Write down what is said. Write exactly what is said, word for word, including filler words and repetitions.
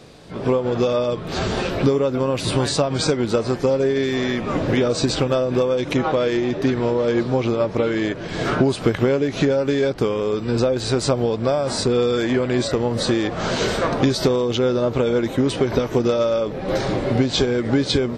Probamo da, da uradimo ono što smo sami sebi zacrtali i ja se iskreno nadam da ova ekipa i tim ovaj, može da napravi uspeh veliki, ali eto, ne zavisi sve samo od nas i oni isto momci isto žele da naprave veliki uspeh, tako da biće, biće